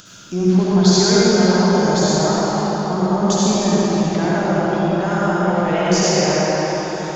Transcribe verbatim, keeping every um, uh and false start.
Informació i informació personal on consti identificada la pàgina amb referència gràfica.